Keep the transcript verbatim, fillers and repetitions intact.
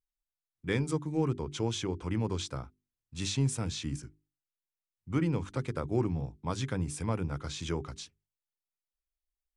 連続ゴールと調子を取り戻した自信さんシーズ。ブリのにけたゴールも間近に迫る中市場価値。